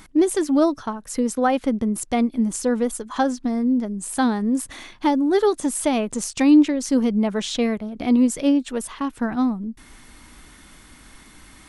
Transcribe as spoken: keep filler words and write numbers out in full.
Missus Wilcox, whose life had been spent in the service of husband and sons, had little to say to strangers who had never shared it and whose age was half her own.